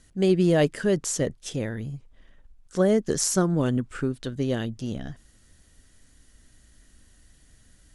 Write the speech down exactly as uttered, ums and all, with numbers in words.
"Maybe I could," said Carrie, glad that someone approved of the idea.